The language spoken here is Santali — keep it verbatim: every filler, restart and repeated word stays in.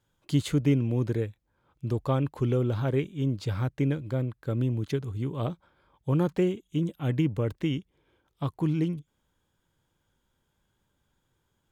ᱠᱤᱪᱷᱩ ᱫᱤᱱ ᱢᱩᱫᱽᱨᱮ ᱫᱳᱠᱟᱱ ᱠᱷᱩᱞᱟᱹᱣ ᱞᱟᱦᱟᱨᱮ ᱤᱧ ᱡᱟᱦᱟᱸ ᱛᱤᱱᱟᱹᱜ ᱜᱟᱱ ᱠᱟᱹᱢᱤ ᱢᱩᱪᱟᱹᱫ ᱦᱩᱭᱩᱜᱼᱟ ᱚᱱᱟᱛᱮ ᱤᱧ ᱟᱹᱰᱤ ᱵᱟᱹᱲᱛᱤ ᱟᱹᱠᱩᱞᱞᱤᱧ ᱾